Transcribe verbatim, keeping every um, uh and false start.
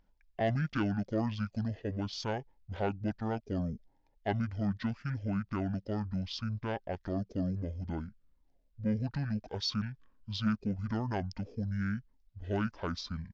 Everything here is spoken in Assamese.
আমি তেওঁলোকৰ যিকোনো সমস্যা ভাগ বতৰা কৰোঁ। আমি ধৈৰ্যশীল হৈ তেওঁলোকৰ দুশ্চিন্তা আঁতৰ কৰোঁ মহোদয়। বহুতো লোক আছিল যিয়ে কভিডৰ নামটো শুনিয়েই ভয় খাইছিল।